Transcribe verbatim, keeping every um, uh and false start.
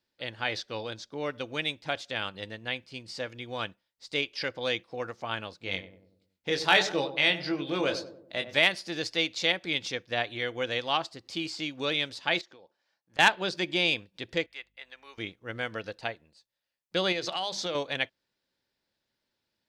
in high school and scored the winning touchdown in the nineteen seventy-one state triple A quarterfinals game. His high school, Andrew Lewis, advanced to the state championship that year where they lost to T C Williams High School. That was the game depicted in the movie Remember the Titans. Billy is also an